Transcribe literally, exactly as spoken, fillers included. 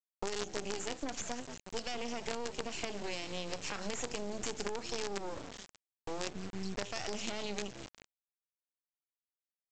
والتجهيزات نفسها بيبقى ليها جو كده حلو، يعني بتحمسك ان انت تروحي و... وتتفائلي يعني